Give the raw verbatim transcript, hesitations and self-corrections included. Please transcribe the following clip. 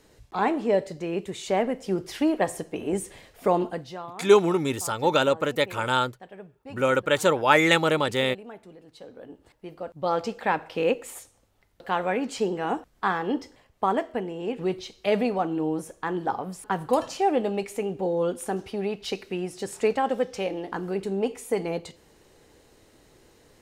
I'm here today to share with you three recipes from a jar. इतल्यो म्हूण मिरसांगो घालप रे त्या खाणांत. ब्लड प्रेशर वाडलें मरे म्हाजें. My two little children. We've got Balti crab cakes, Karwari chinga and palak paneer, which everyone knows and loves. I've got here in a mixing bowl some pureed chickpeas just straight out of a tin. I'm going to mix in it